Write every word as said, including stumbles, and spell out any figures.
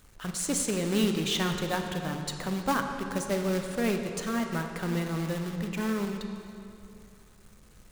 And Sissy and Edie shouted after them to come back because they were afraid the tide might come in on them and be drowned.